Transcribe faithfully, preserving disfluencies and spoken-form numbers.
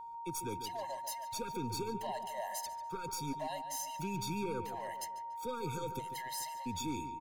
It's the Jeff and Jen Podcast, brought to you by V G Airport. Fly healthy, V G.